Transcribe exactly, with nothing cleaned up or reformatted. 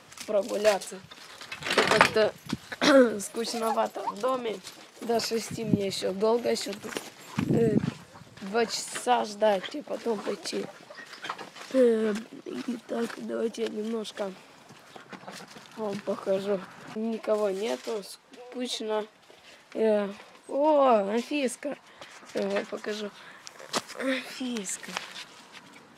прогуляться. Как-то скучновато в доме. До шести мне еще долго, еще э, два часа ждать и потом пойти. Э, итак, давайте я немножко вам покажу. Никого нету, скучно. Э, о, Анфиска. Я вам покажу. Анфиска.